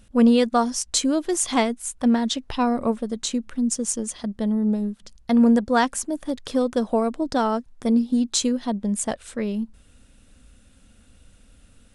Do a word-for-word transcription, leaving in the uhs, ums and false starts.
When he had lost two of his heads, the magic power over the two princesses had been removed, and when the blacksmith had killed the horrible dog, then he too had been set free.